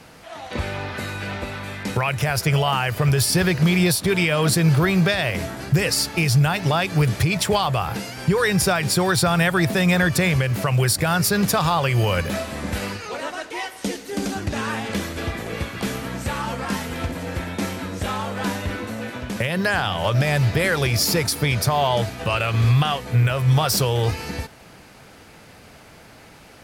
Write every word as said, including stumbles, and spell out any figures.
Broadcasting live from the Civic Media Studios in Green Bay, this is Nightlight with Pete Schwaba, your inside source on everything entertainment from Wisconsin to Hollywood. Whatever gets you through the night, it's all right, it's all right. And now, a man barely six feet tall, but a mountain of muscle,